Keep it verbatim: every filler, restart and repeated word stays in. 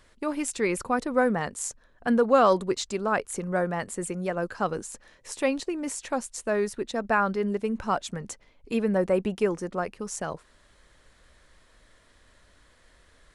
Your history is quite a romance, and the world, which delights in romances in yellow covers, strangely mistrusts those which are bound in living parchment, even though they be gilded like yourself.